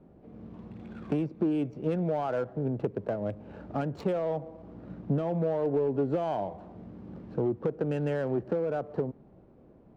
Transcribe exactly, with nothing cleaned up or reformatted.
these beads in water, you can tip it that way, until no more will dissolve. So we put them in there and we fill it up to